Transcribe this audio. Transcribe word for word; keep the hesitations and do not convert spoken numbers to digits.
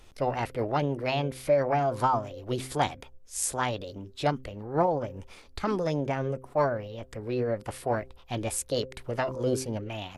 So after one grand farewell volley, we fled, sliding, jumping, rolling, tumbling down the quarry at the rear of the fort, and escaped without losing a man.